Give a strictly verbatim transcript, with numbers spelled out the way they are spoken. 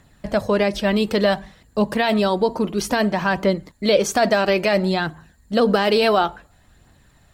خۆراکیانی کە لە ئۆکرانیا و بۆ کوردستان دەهاتن لە ئێستادا ڕێگا نییە. لەو بارەیەوە